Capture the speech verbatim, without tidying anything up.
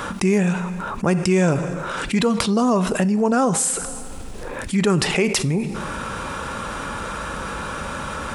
Dear, my dear, you don't love anyone else. You don't hate me.